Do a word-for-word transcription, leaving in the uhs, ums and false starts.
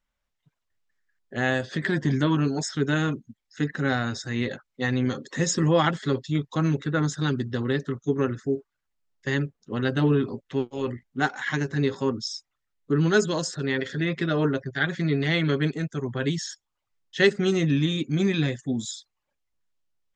آه، فكرة الدوري المصري ده فكرة سيئة، يعني ما- بتحس اللي هو عارف لو تيجي تقارنه كده مثلا بالدوريات الكبرى اللي فوق، فاهم؟ ولا دوري الأبطال، لا حاجة تانية خالص. بالمناسبة أصلا يعني خليني كده أقول لك، أنت عارف إن النهائي ما بين إنتر وباريس؟ شايف مين اللي مين اللي هيفوز؟